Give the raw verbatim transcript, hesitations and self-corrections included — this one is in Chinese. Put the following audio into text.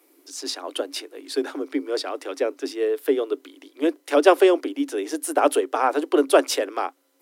只是想要赚钱而已，所以他们并没有想要调降这些费用的比例，因为调降费用比例等于是自打嘴巴，他就不能赚钱了嘛。